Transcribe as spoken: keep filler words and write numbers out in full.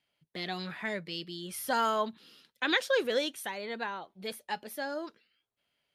Bet on her, baby. So I'm actually really excited about this episode